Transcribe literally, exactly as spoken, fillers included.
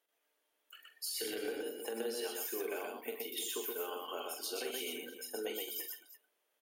Selmed tamaziɣt tura i d-yessufeɣ ɣer teẓrigin tamaynut.